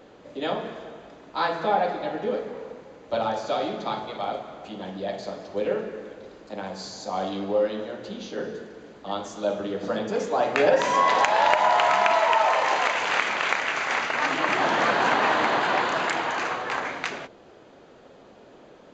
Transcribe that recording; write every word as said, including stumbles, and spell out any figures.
You know, I thought I could never do it. But I saw you talking about P ninety X on Twitter, and I saw you wearing your t-shirt on Celebrity Apprentice like this.